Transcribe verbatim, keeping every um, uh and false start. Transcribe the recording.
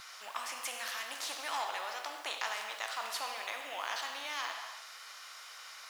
เอาจริงๆนะคะนี่คิดไม่ออกเลยว่าจะต้องติอะไรมีแต่คำชมอยู่ในหัวค่ะเนี่ย